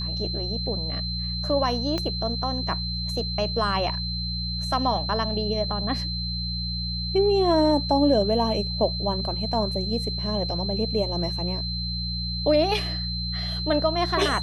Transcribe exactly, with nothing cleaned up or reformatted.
อังกฤษหรือญี่ปุ่นนะคือวัยยี่สิบต้นๆกับสิบปลายๆอ่ะสมองกำลังดีเลยตอนนั้นพี่เมียต้องเหลือเวลาอีกหกวันก่อนที่ตองจะยี่สิบห้าเลยตองต้องไปรีบเรียนแล้วไหมคะเนี่ยอุ๊ยมันก็ไม่ขนาด